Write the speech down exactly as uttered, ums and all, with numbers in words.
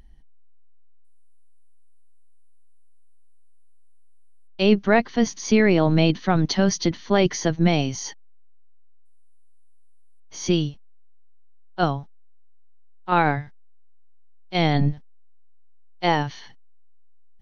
A breakfast cereal made from toasted flakes of maize. C O R N F